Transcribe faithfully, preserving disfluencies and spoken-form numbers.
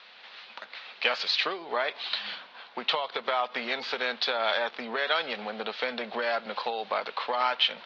I guess it's true, right? We talked about the incident uh, at the Red Onion when the defendant grabbed Nicole by the crotch and